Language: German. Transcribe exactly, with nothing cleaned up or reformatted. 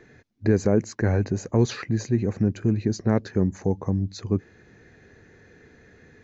Der Salzgehalt ist ausschließlich auf natürliches Natriumvorkommen zurück.